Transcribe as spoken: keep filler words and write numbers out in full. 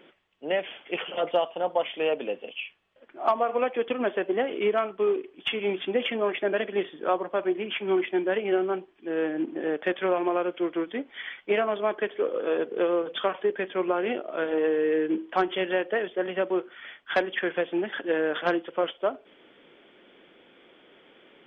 neft ixracatına başlaya biləcək? Ambargolar götürülməsə belə İran bu iki ilin içində iki min on üçdən bəri bilirsiniz, Avropa Birliyi iki min on üçdən bəri İrandan e, e, petrol almaları durdurdu. İran o zaman petrol, e, e, çıxartdığı petrolları e, tankerlərdə, özellikle bu Xəlic körfəzində, e, Xəlic Farsda